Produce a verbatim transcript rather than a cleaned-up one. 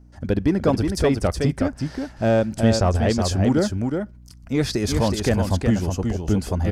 En bij de binnenkant heb je twee tactieken. Uh, tenminste had hij met zijn moeder. Eerste is Eerste gewoon scannen van puzzels op het punt van